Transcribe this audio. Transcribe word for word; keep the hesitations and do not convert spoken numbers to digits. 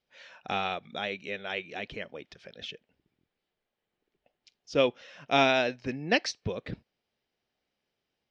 Um, I and I, I can't wait to finish it. So uh, the next book